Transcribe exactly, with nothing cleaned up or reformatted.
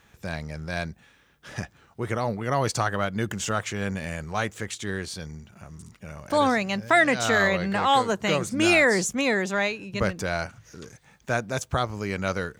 thing. And then we could all, we could always talk about new construction and light fixtures and um, you know flooring and furniture oh, and go, all go, the things. Mirrors, nuts. mirrors, right? You but uh, that that's probably another